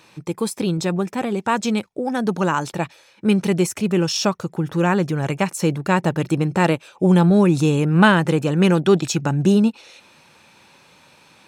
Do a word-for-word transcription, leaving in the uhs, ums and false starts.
Te costringe a voltare le pagine una dopo l'altra, mentre descrive lo shock culturale di una ragazza educata per diventare una moglie e madre di almeno dodici bambini,